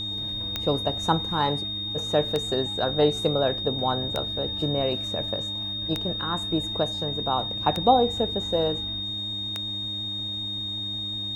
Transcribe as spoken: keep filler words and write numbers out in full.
shows that sometimes the surfaces are very similar to the ones of a generic surface. You can ask these questions about hyperbolic surfaces.